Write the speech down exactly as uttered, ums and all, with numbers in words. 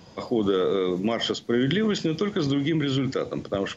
похода марша «Справедливость», но только с другим результатом. Потому что